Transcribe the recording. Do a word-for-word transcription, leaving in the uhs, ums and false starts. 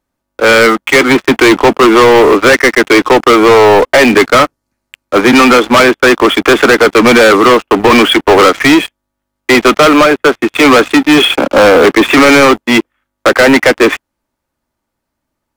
ε, κέρδισε το οικόπεδο δέκα και το οικόπεδο έντεκα, δίνοντας μάλιστα είκοσι τέσσερα εκατομμύρια ευρώ στον πόνους υπογραφής, και η Total μάλιστα στη σύμβασή της ε, επισήμανε ότι θα κάνει κατευθείαν